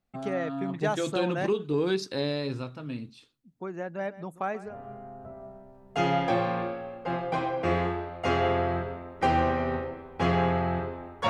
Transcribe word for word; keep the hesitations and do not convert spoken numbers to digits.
que é Ah, filme de porque eu tô ação, indo né? pro dois. É, exatamente. Pois é, não, é- não faz.